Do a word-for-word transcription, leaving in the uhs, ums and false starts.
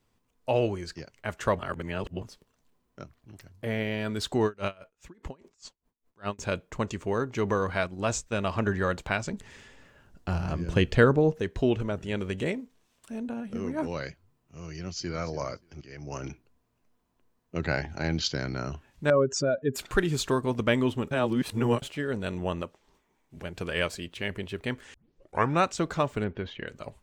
always yeah. have trouble everything else once. Oh, okay. And they scored uh, three points. Browns had twenty-four. Joe Burrow had less than one hundred yards passing. Um, yeah. Played terrible. They pulled him at the end of the game. And uh, here oh, we are. boy. Oh, you don't see that a lot in game one. Okay, I understand now. No, it's uh, it's pretty historical. The Bengals went down loose last year and then won the went to the A F C Championship game. I'm not so confident this year, though.